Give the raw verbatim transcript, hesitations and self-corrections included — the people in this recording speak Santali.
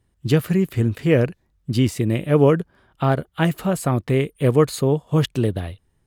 ᱡᱟᱯᱷᱨᱤ ᱯᱷᱤᱞᱢᱯᱷᱮᱭᱟᱨ, ᱡᱤ ᱥᱤᱱᱮ ᱮᱣᱟᱨᱰᱥ ᱟᱨ ᱟᱭᱯᱷᱟ ᱥᱟᱣᱛᱮ ᱮᱣᱟᱨᱰ ᱥᱳ ᱦᱳᱥᱴ ᱞᱮᱫᱟᱭ ᱾